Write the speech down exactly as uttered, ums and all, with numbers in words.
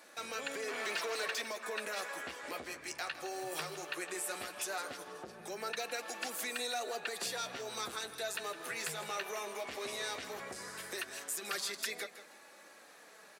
My baby apple, hango kwedeza matako. Goma ngada kukufinila wabechapo. My hunters, my breeze, I'm around waponyapo. Simachitika.